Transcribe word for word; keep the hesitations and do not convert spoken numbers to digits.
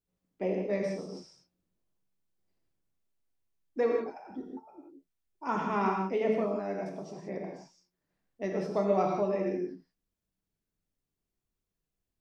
perversos. De, ajá, ella fue una de las pasajeras. Entonces, cuando bajó del,